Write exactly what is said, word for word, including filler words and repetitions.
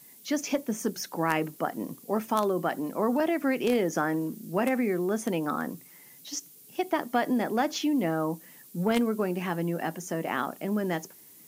just hit the subscribe button or follow button or whatever it is on whatever you're listening on. Just hit that button that lets you know when we're going to have a new episode out and when that's